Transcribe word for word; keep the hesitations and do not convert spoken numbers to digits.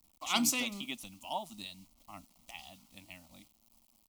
I'm saying that he gets involved in aren't bad inherently.